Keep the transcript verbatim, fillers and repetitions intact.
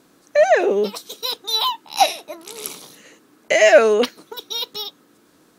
Ew. Ew.